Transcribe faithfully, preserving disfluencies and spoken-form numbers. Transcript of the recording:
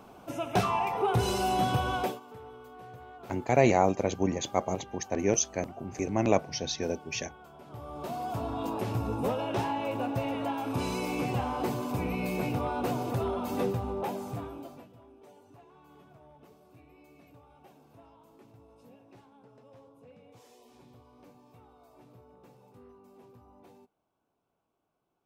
Encara hi ha altres butlles papals posteriors que en confirmen la possessió de Cuixà.